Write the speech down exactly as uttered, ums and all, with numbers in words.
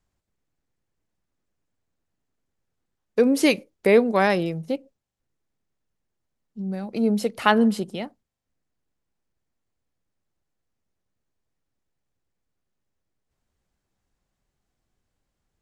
음식 매운 거야, 이 음식? 매워? 이 음식 단 음식이야?